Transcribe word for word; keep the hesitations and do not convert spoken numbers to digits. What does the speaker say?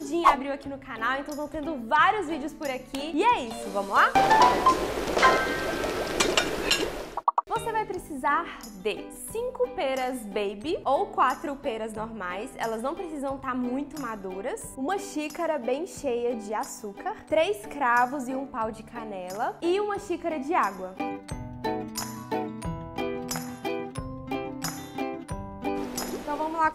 abriu aqui no canal, então estão tendo vários vídeos por aqui. E é isso, vamos lá? Você vai precisar de cinco peras baby ou quatro peras normais, elas não precisam estar muito maduras, uma xícara bem cheia de açúcar, três cravos e um pau de canela e uma xícara de água. Então vamos lá